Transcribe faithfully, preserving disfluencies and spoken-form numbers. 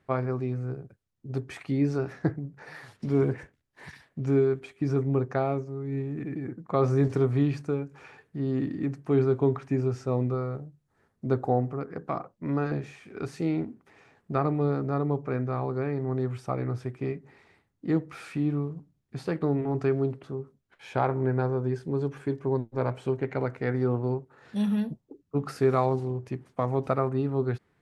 trabalho ali de, de pesquisa, de, de pesquisa de mercado e quase de entrevista e, e depois da concretização da, da compra. Epá, mas assim, dar uma, dar uma prenda a alguém no aniversário, não sei o quê, eu prefiro. Eu sei que não, não tem muito charme nem nada disso, mas eu prefiro perguntar à pessoa o que é que ela quer e eu dou, Uhum. do que ser algo tipo, pá, vou estar ali, vou gastar.